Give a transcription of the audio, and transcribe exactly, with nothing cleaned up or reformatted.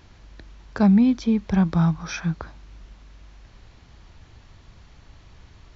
комедии про бабушек